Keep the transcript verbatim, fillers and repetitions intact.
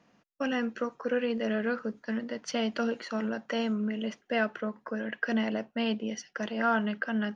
Vanemprokuröridele rõhutanud, et see ei tohiks olla teema, millest peaprokurör kõneleb meedias ega reaalne kannataja.